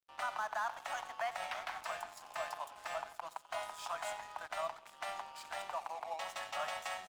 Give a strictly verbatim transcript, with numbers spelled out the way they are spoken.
Mama, darf ich heute Bett? Heute ist Freitag, alles was du machst, scheiße. Dein Name klingt wie ein schlechter Horror aus den neunzig.